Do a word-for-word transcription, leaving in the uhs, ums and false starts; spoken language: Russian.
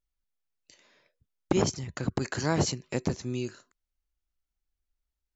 песня как прекрасен этот мир